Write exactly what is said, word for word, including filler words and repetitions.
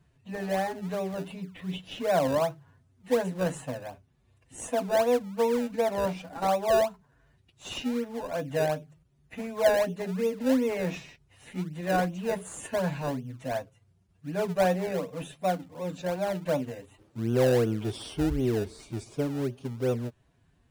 لەلایەن دەوڵەتی تورکیاوە دەست بەسەرە سەبارەت بەوەی لە ڕۆژئاوا چی ڕوو ئەدات پێی وایە دەبێت لەوێش فیدرالیەت سەرهەڵ بدات لەو بارەیە عوسمان ئۆجەلان دەڵێت لە سووریا سیستەمێکی دەم